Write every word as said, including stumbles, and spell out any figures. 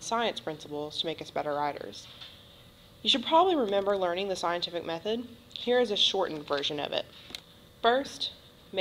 science principles to make us better writers. You should probably remember learning the scientific method. Here is a shortened version of it. First,